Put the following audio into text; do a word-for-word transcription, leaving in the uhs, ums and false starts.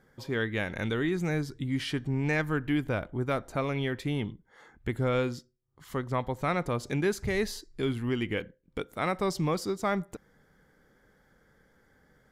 here again. And the reason is you should never do that without telling your team. Because, for example, Thanatos, in this case, it was really good. But Thanatos, most of the time,